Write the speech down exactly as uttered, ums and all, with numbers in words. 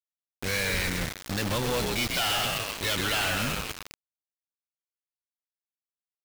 de Bhagavad Gita we have learned